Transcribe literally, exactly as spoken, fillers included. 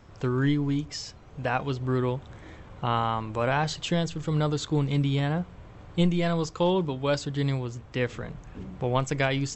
three weeks. That was brutal. Um, but I actually transferred from another school in Indiana. Indiana was cold, but West Virginia was different. But once I got used